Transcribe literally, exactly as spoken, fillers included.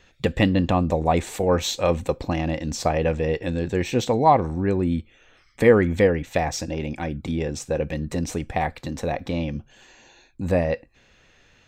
dependent on the life force of the planet inside of it. And there's just a lot of really very, very fascinating ideas that have been densely packed into that game that